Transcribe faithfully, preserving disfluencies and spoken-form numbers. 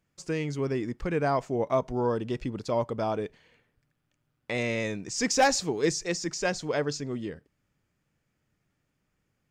things where they, they put it out for uproar to get people to talk about it, and it's successful. It's it's successful every single year.